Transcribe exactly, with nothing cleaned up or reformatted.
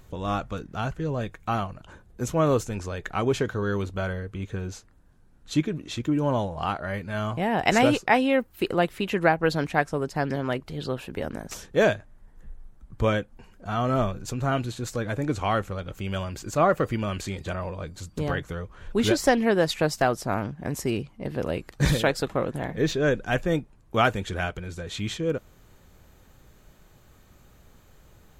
a lot, but I feel like, I don't know. It's one of those things, like, I wish her career was better because she could she could be doing a lot right now. Yeah, and Especially, I I hear, fe- like, featured rappers on tracks all the time, and I'm like, Dej Loaf should be on this. Yeah. But, I don't know. Sometimes it's just, like, I think it's hard for, like, a female M C. It's hard for a female M C in general to, like, just to yeah. break through. We should that, send her the Stressed Out song and see if it, like, strikes a chord with her. It should. I think, what I think should happen is that she should...